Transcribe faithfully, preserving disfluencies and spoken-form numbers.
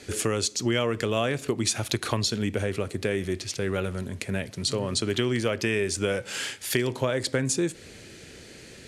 For us, we are a Goliath, but we have to constantly behave like a David to stay relevant and connect and so on. So they do all these ideas that feel quite expensive.